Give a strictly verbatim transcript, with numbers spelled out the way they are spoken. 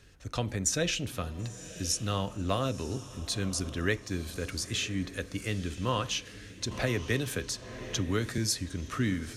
The compensation fund is now liable, in terms of a directive that was issued at the end of March, to pay a benefit to workers who can prove